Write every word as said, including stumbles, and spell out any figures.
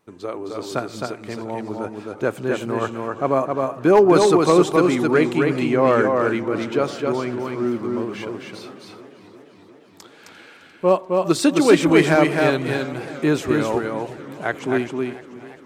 That was a sentence that came along with the definition. Or how about, how about Bill was supposed to be raking the yard, but he was just going through the motions. Well, well the situation we have in Israel actually